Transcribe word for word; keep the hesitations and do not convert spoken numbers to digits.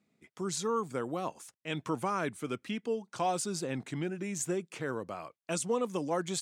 preserve their wealth, and provide for the people, causes, and communities they care about. As one of the largest